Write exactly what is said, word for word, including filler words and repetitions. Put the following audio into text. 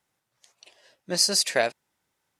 Missus Travis